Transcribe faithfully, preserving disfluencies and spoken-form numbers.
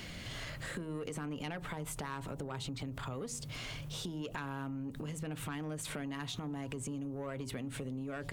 who is on the enterprise staff of the Washington Post. He um, has been a finalist for a National Magazine Award. He's written for the New Yorker,